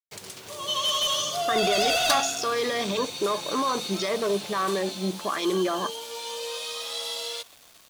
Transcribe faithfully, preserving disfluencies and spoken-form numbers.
An der Litfaßsäule hängt noch immer dieselbe Reklame wie vor einem Jahr.